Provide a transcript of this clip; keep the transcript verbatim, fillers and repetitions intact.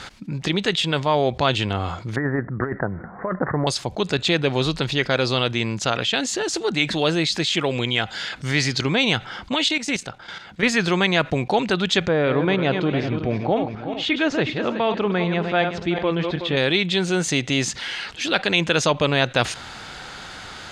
Trimite cineva o pagină, Visit Britain, foarte frumos făcută, ce e de văzut în fiecare zonă din țară. Și am zis, să văd, există și România, Visit Romania? Mă, și există. visit romania punct com, te duce pe romania tourism punct com și găsești About Romania, Facts, People, nu știu ce, Regions and Cities. Nu știu dacă ne interesau pe noi atâtea